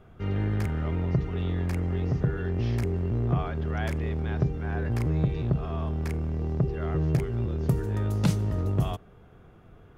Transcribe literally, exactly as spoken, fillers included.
For almost twenty years of research, uh, derived it mathematically. Um, there are formulas for this. Uh,